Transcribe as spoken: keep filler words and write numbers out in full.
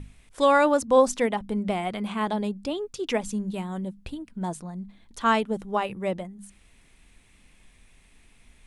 Flora was bolstered up in bed and had on a dainty dressing gown of pink muslin tied with white ribbons.